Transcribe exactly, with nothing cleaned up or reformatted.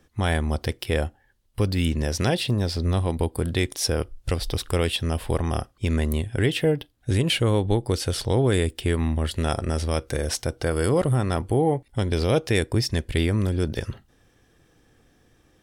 маємо таке подвійне значення. З одного боку, Dick – це просто скорочена форма імені Річард, з іншого боку, це слово, яким можна назвати статевий орган або обізвати якусь неприємну людину.